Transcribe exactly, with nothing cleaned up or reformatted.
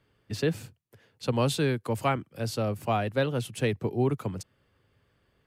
S F, som også går frem altså fra et valgresultat på otte komma tre.